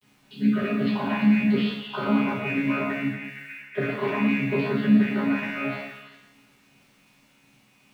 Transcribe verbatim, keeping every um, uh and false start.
Diferentes conocimientos, cada uno tiene un orden, pero conocimientos se sienten de maneras